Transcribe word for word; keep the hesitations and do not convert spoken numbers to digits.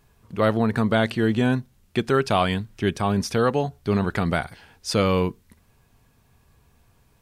Do I ever want to come back here again? Get their Italian. If your Italian's terrible, don't ever come back. So